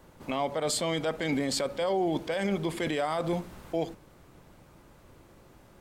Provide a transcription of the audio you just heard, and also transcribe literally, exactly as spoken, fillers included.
na Operação Independência até o término do feriado por